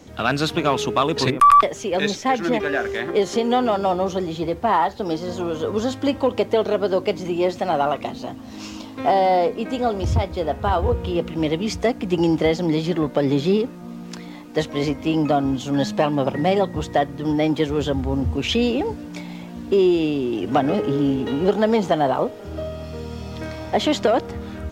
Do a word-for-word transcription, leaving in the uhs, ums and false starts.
Abans d'explicar el sopar li podria... Sí, sí el és, missatge... És una mica llarg, eh? Sí, no, no, no, no us el llegiré pas, només us, us explico el que té el rebedor aquests dies de Nadal a casa. Eh, I tinc el missatge de Pau aquí a primera vista, que tinc interès en llegir-lo per llegir. Després hi tinc, doncs, una espelma vermella al costat d'un nen Jesús amb un coixí i, bueno, i, i ornaments de Nadal. Això és tot.